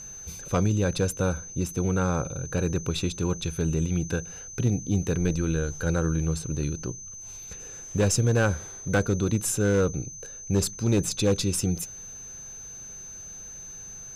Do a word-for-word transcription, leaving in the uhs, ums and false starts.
Familia aceasta este una care depășește orice fel de limită prin intermediul canalului nostru de YouTube. De asemenea, dacă doriți să ne spuneți ceea ce simțiți